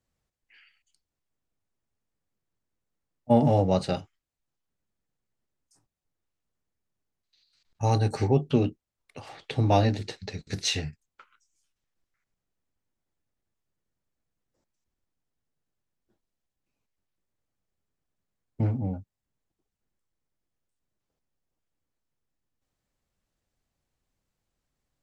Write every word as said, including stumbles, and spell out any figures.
어, 어, 맞아. 아, 근데 그것도 돈 많이 들 텐데, 그치? 응, 응.